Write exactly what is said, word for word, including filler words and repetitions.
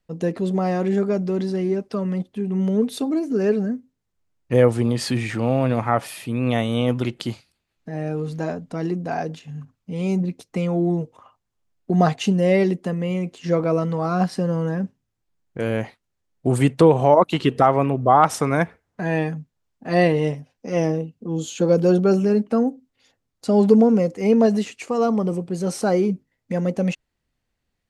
Até que os maiores jogadores aí atualmente do mundo são brasileiros, né? É, o Vinícius Júnior, Rafinha, Endrick. É, os da atualidade. Endrick, tem o, o Martinelli também, que joga lá no Arsenal, né? É, o Vitor Roque, que tava no Barça, né? É, é, é, é. Os jogadores brasileiros, então, são os do momento. Ei, mas deixa eu te falar, mano, eu vou precisar sair. Minha mãe tá me